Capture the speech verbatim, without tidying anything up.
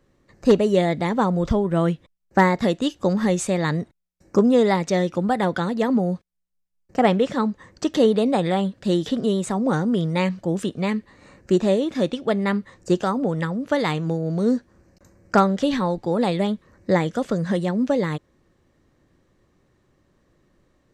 Thì bây giờ đã vào mùa thu rồi, và thời tiết cũng hơi se lạnh, cũng như là trời cũng bắt đầu có gió mùa. Các bạn biết không, trước khi đến Đài Loan thì Khiết Nhi sống ở miền Nam của Việt Nam. Vì thế thời tiết quanh năm chỉ có mùa nóng với lại mùa mưa. Còn khí hậu của Đài Loan lại có phần hơi giống với lại